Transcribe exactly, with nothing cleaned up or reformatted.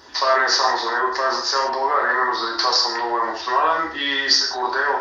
Това не е само за него, това е за цяла България. Именно заради това съм много емоционален и се гордея